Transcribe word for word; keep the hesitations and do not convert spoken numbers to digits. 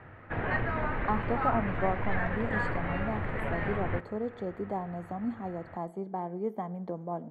اهداف امیدوارکننده اجتماعی و اقتصادی را به طور جدی در نظامی حیات‌پذیر بر روی زمین دنبال